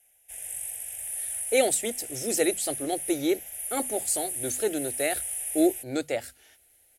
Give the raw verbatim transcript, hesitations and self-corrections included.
Et ensuite, vous allez tout simplement payer un pour cent de frais de notaire au notaire.